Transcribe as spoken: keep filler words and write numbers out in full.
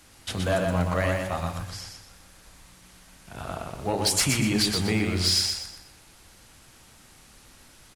from that of my grandfathers. Uh, what was tedious for me was